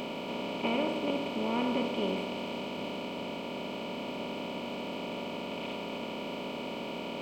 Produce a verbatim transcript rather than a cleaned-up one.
Aerosmith won the case.